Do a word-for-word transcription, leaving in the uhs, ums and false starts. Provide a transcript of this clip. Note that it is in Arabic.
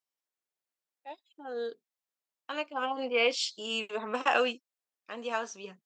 عارفة ال أنا كمان دي عشقي باحبها أوي، عندي هوس بيها.